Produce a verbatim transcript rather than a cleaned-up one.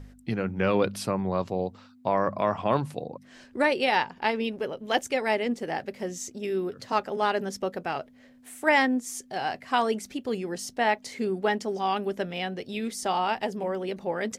you know, know at some level are are harmful. Right. Yeah. I mean, let's get right into that, because you talk a lot in this book about friends, uh, colleagues, people you respect who went along with a man that you saw as morally abhorrent.